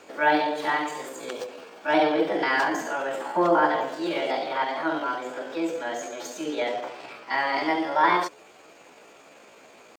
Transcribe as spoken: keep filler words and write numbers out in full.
write tracks is to write it with the mouse or with a whole lot of gear that you have at home, all these little gizmos in your studio. Uh, and then the live